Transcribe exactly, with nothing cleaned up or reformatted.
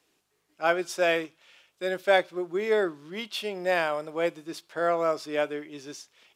I would say that, in fact, what we are reaching now, and the way that this parallels the other, is this